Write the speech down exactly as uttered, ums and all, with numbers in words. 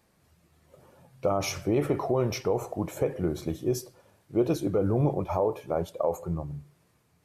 Da Schwefelkohlenstoff gut fettlöslich ist, wird es über Lunge und Haut leicht aufgenommen.